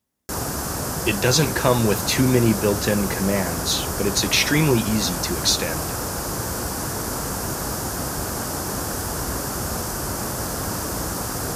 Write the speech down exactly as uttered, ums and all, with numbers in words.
It doesn't come with too many built-in commands, but it's extremely easy to extend.